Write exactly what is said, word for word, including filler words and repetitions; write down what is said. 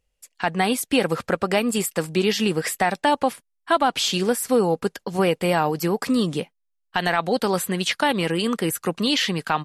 Одна из первых пропагандистов бережливых стартапов обобщила свой опыт в этой аудиокниге. Она работала с новичками рынка и с крупнейшими компаниями,